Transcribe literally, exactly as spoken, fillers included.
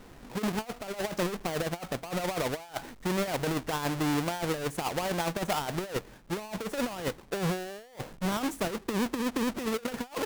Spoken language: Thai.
คุณครับตอนแรกว่าจะไม่ไปนะครับแต่ป้าแม่ว่าบอกว่าที่นี่บริการดีมากเลยสระว่ายน้ำก็สะอาดด้วยลองไปสักหน่อยโอ้โหน้ำใสปิ๊งปิ๊งปิ๊งปิ๊งเลยนะครับ